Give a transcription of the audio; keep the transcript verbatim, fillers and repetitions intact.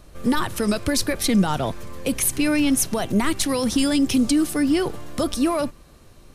not from a prescription bottle. Experience what natural healing can do for you. Book your